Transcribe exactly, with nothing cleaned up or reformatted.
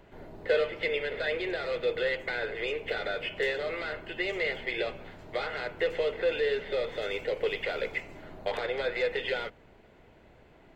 ترافیک نیمه سنگین در آزادراه قزوین کرج تهران محدوده مهرویلا و حد فاصله ساسانی تا پل کلک. آخرین وضعیت جو